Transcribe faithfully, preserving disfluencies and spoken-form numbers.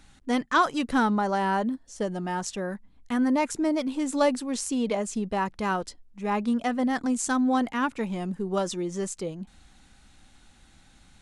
"Then out you come, my lad," said the master, and the next minute his legs were seed as he backed out, dragging evidently someone after him who was resisting.